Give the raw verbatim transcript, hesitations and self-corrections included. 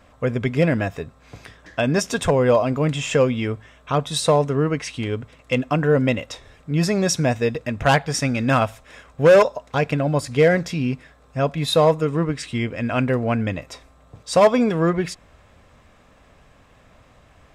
or the beginner method. In this tutorial, I'm going to show you how to solve the Rubik's Cube in under a minute. Using this method and practicing enough will, I can almost guarantee, help you solve the Rubik's Cube in under one minute. Solving the Rubik's